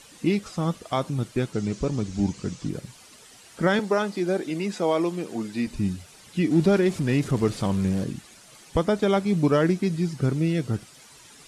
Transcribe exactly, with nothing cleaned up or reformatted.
एक साथ आत्महत्या करने पर मजबूर कर दिया। क्राइम ब्रांच इधर इन्हीं सवालों में उलझी थी कि उधर एक नई खबर सामने आई। पता चला कि बुराड़ी के जिस घर में यह घट